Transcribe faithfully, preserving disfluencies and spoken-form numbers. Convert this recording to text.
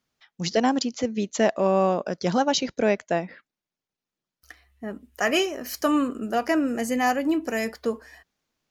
Můžete nám říct více o těchto vašich projektech? Tady v tom velkém mezinárodním projektu